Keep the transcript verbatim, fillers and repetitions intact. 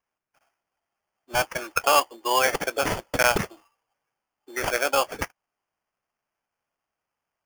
na ten krok było jeszcze dosyć czasu, gdzie zagadał